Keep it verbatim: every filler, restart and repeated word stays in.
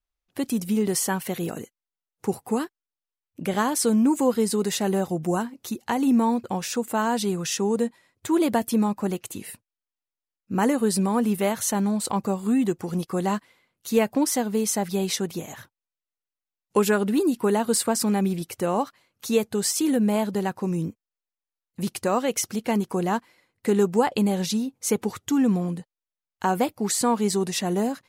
petite ville de Saint-Ferréol. Pourquoi? Grâce au nouveau réseau de chaleur au bois qui alimente en chauffage et eau chaude tous les bâtiments collectifs. Malheureusement, l'hiver s'annonce encore rude pour Nicolas, qui a conservé sa vieille chaudière. Aujourd'hui, Nicolas reçoit son ami Victor, qui est aussi le maire de la commune. Victor explique à Nicolas que le bois énergie, c'est pour tout le monde. Avec ou sans réseau de chaleur,